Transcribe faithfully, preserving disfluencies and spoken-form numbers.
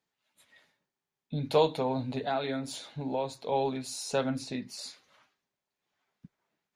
In total, the Alliance lost all its seven seats.